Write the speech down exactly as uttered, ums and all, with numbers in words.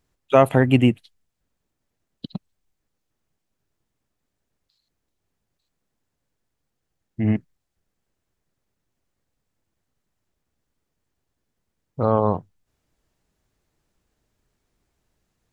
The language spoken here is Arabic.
تعرف حاجات جديدة. مم. اه.